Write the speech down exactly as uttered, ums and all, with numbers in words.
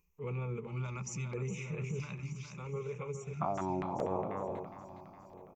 وانا اللي بقول لنفسي بقالي الخناقه دي مش هتعمل بقالي خمس سنين. آه